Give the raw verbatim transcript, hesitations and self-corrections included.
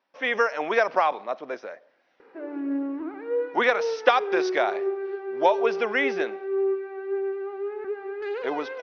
fever, and we got a problem. That's what they say. We got to stop this guy. What was the reason? It was